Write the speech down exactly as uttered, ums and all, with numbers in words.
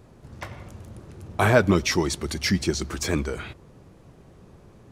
I had no choice but to treat you as a pretender.